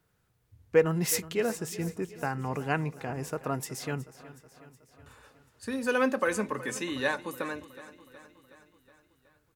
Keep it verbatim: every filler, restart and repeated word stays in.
pero ni siquiera se siente tan orgánica esa transición. Sí, solamente aparecen porque sí, ya, justamente.